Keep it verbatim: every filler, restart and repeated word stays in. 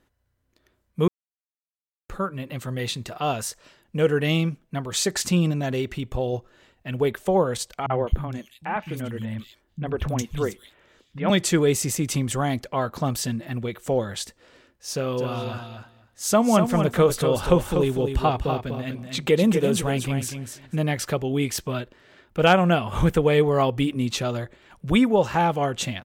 Most pertinent information to us, Notre Dame, number sixteen in that A P poll, and Wake Forest, our opponent after Notre Dame, number twenty-three. The only two A C C teams ranked are Clemson and Wake Forest. So uh, someone, someone from the from Coastal, the Coastal hopefully, hopefully will pop, will pop up and, and, and get into get those, into rankings, those rankings in the next couple weeks. But but I don't know, with the way we're all beating each other. We will have our chance.